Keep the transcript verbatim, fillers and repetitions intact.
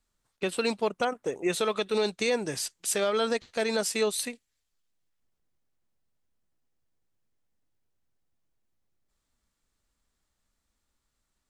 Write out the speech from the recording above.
Que eso es lo importante y eso es lo que tú no entiendes. Se va a hablar de Karina sí o sí.